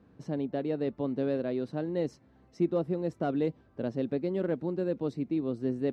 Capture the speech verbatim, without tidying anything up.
sanitaria de Pontevedra y Osalnés. Situación estable tras el pequeño repunte de positivos desde